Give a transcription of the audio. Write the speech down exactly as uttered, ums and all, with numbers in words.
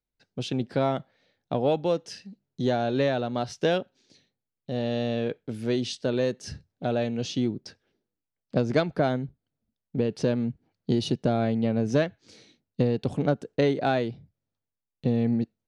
מה שנקרא, הרובוט יעלה על המאסטר, וישתלט על האנושיות. אז גם כאן, בעצם, יש את העניין הזה. תוכנת איי איי